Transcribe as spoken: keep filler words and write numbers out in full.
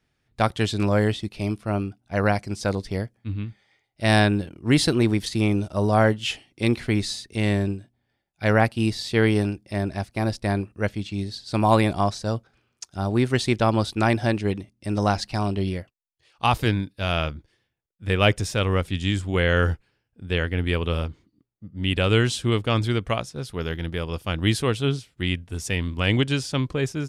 doctors and lawyers who came from Iraq and settled here. Mm-hmm. And recently we've seen a large increase in Iraqi, Syrian, and Afghanistan refugees, Somalian also. Uh, we've received almost nine hundred in the last calendar year. Often uh, they like to settle refugees where they're going to be able to meet others who have gone through the process, where they're going to be able to find resources, read the same languages some places.